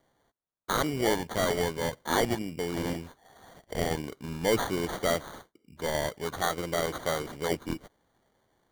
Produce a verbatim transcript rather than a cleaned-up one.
I'm here to tell you that I didn't believe in most of the stuff that we're talking about as far as Reiki.